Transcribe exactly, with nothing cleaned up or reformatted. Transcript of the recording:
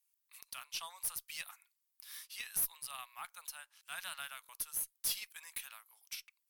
Dann schauen wir uns das Bier an. Hier ist unser Marktanteil leider, leider Gottes tief in den Keller gerutscht.